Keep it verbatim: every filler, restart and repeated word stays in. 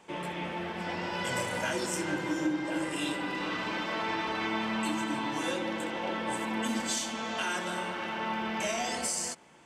And a thousand wounds are healed if we work on each other as